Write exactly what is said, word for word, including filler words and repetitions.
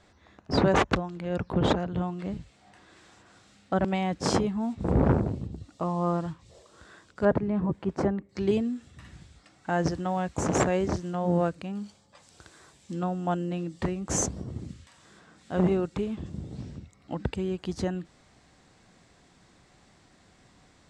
स्वस्थ होंगे और खुशहाल होंगे। और मैं अच्छी हूँ और कर ली हूँ किचन क्लीन। आज no exercise, no walking, no morning drinks. अभी उठी, उठ के ये किचन